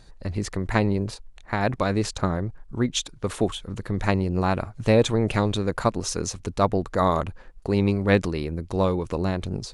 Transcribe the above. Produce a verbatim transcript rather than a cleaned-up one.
and his companions had, by this time, reached the foot of the companion ladder, there to encounter the cutlasses of the doubled guard, gleaming redly in the glow of the lanterns.